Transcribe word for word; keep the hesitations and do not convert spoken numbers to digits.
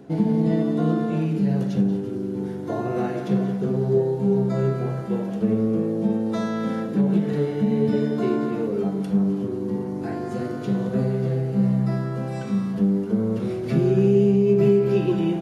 Tôi đi theo chồng, bỏ lại cho tôi một một mình. Nỗi lên tình yêu lòng thầm anh dành cho em. Khi